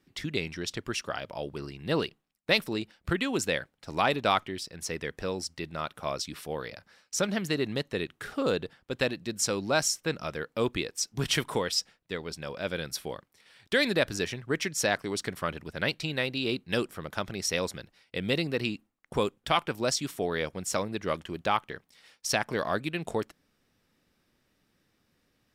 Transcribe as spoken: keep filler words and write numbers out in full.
too dangerous to prescribe all willy-nilly. Thankfully, Purdue was there to lie to doctors and say their pills did not cause euphoria. Sometimes they'd admit that it could, but that it did so less than other opiates, which, of course, there was no evidence for. During the deposition, Richard Sackler was confronted with a nineteen ninety-eight note from a company salesman admitting that he, quote, talked of less euphoria when selling the drug to a doctor. Sackler argued in court